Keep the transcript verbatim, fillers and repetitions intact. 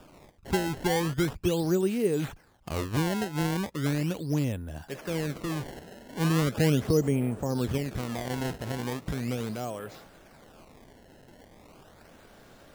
He says this bill really is a win-win-win-win. It's going to increase Indiana corn and soybean farmers' income by almost one hundred eighteen million dollars.